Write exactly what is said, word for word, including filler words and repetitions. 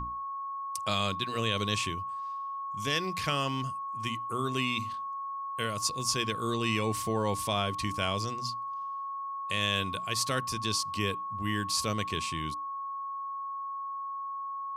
Uh, didn't really have an issue. Then come the early, let's, let's say the early oh four, oh five, two thousands, and I start to just get weird stomach issues.